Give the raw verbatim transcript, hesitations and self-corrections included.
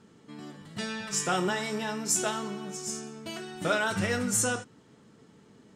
Stanna ingenstans för att hälsa